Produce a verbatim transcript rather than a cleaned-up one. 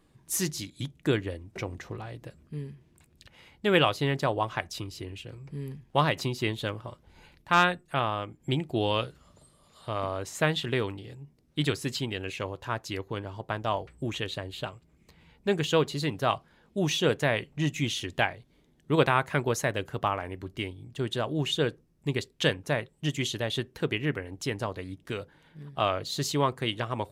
自己一个人种出来的。嗯，那位老先生叫王海清先生。嗯，王海清先生哈，他啊、呃，民国呃三十六年，一九四七年的时候，他结婚，然后搬到雾社山上。那个时候，其实你知道，雾社在日据时代，如果大家看过《赛德克巴莱》那部电影，就会知道雾社那个镇在日据时代是特别日本人建造的一个，呃，是希望可以让他们